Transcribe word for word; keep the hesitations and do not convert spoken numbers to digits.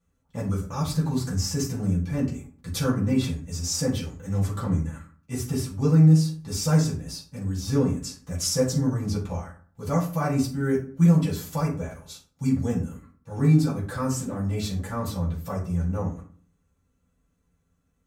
And with obstacles consistently impending, determination is essential in overcoming them. It's this willingness, decisiveness, and resilience that sets Marines apart. With our fighting spirit, we don't just fight battles, we win them. Marines are the constant our nation counts on to fight the unknown.